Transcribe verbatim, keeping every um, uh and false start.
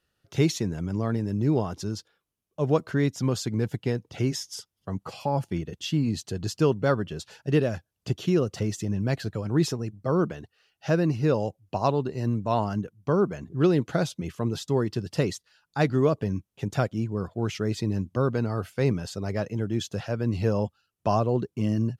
tasting them and learning the nuances of what creates the most significant tastes, from coffee to cheese to distilled beverages. I did a tequila tasting in Mexico, and recently bourbon, Heaven Hill Bottled in Bond bourbon. It really impressed me from the story to the taste. I grew up in Kentucky, where horse racing and bourbon are famous, and I got introduced to Heaven Hill Bottled in